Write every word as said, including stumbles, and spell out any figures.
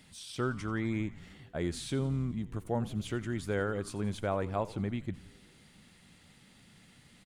surgery. I assume you performed some surgeries there at Salinas Valley Health, so maybe you could